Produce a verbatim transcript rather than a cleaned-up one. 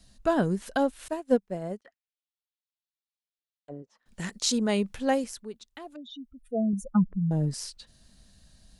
both a feather bed that she may place whichever she prefers uppermost.